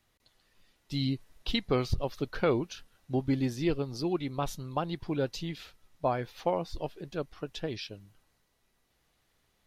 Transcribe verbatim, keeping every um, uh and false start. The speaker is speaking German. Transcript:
Die "Keepers of the Code" mobilisieren so die Massen manipulativ by force of interpretation.